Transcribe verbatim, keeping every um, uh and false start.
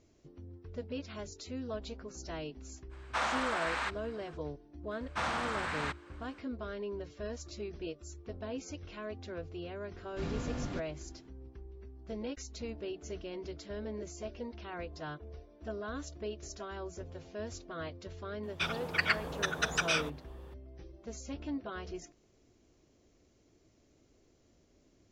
The bit has two logical states: zero, low level, one, high level. By combining the first two bits, the basic character of the error code is expressed. The next two beats again determine the second character. The last beat styles of the first byte define the third character of the code. The second byte is